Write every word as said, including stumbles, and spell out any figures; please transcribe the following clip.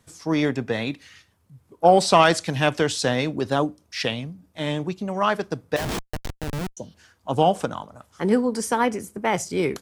freer debate. All sides can have their say without shame, and we can arrive at the best of all phenomena. And who will decide it's the best? You.